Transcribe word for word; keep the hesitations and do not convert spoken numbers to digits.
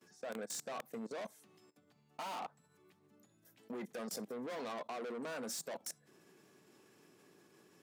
So I'm going to start things off. Ah, we've done something wrong. Our, our little man has stopped